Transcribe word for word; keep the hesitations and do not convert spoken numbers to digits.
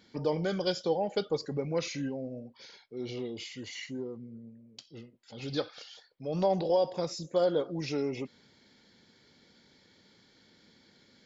Dans le même restaurant, en fait, parce que ben, moi, je suis en, euh, je, je, je suis, euh, je, enfin, je veux dire, mon endroit principal où je, je